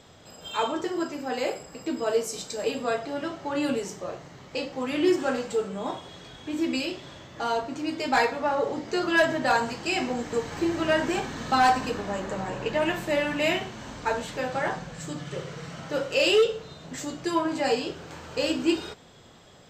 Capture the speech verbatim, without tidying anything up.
আবর্তন গতির ফলে একটি বলের সৃষ্টি হয়। এই বলটি হলো কোরিওলিস বল। এই কোরিওলিস বলের জন্য পৃথিবী পৃথিবীতে বায়ুপ্রবাহ উত্তর গোলার্ধে ডান দিকে এবং দক্ষিণ গোলার্ধে বাঁ দিকে প্রবাহিত হয়। এটা হলো ফেরাডের আবিষ্কার করা সূত্র। তো এই সূত্র অনুযায়ী এই দিক